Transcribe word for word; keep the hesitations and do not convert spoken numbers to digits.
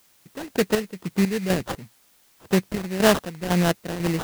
И только-только купили дачу. В тот первый раз, когда мы отправились